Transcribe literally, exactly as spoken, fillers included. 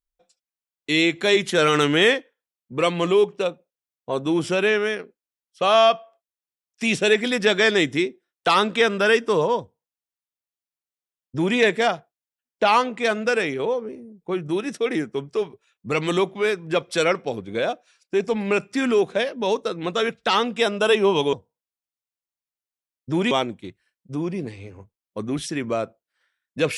एक ही चरण में ब्रह्मलोक तक, और दूसरे में सब, तीसरे के लिए जगह नहीं थी, टांग के अंदर ही तो हो, दूरी है क्या? टांग के अंदर ही हो, कोई दूरी थोड़ी है। तुम तो ब्रह्मलोक में जब चरण पहुंच गया तो ये तो मृत्यु लोक है, बहुत मतलब एक टांग के अंदर ही हो भगवान, दूरी मान की दूरी नहीं हो। और दूसरी बात, जब